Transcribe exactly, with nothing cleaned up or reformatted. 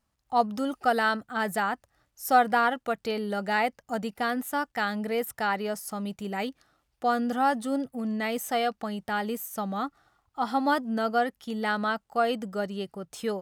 अब्दुल कलाम आजाद, सरदार पटेललगायत अधिकांश काङ्ग्रेस कार्य समितिलाई पन्ध्र जुन उन्नाइस सय पैँतालिससम्म अहमदनगर किल्लामा कैद गरिएको थियो।